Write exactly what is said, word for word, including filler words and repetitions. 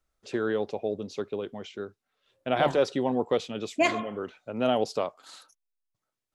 material to hold and circulate moisture. And I have yeah. to ask you one more question. I just yeah. remembered, and then I will stop.